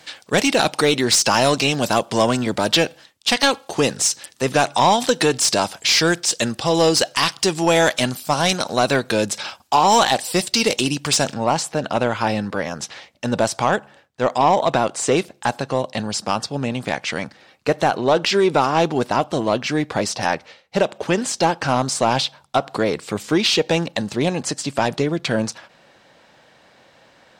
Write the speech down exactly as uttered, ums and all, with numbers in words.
Ready to upgrade your style game without blowing your budget? Check out Quince. They've got all the good stuff, shirts and polos, activewear, and fine leather goods, all at fifty to eighty percent less than other high-end brands. And the best part? They're all about safe, ethical, and responsible manufacturing. Get that luxury vibe without the luxury price tag. Hit up quince.com slash upgrade for free shipping and three sixty-five day returns.